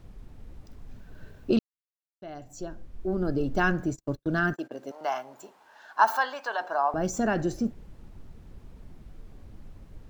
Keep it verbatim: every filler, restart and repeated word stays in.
Il Persia, uno dei tanti sfortunati pretendenti, ha fallito la prova e sarà giustiziato